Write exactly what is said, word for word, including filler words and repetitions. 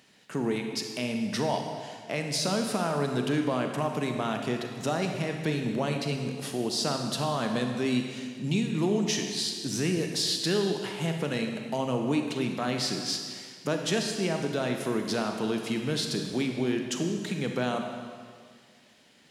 Correct, and drop. And so far in the Dubai property market, they have been waiting for some time, and the new launches, they're still happening on a weekly basis. But just the other day, for example, if you missed it, we were talking about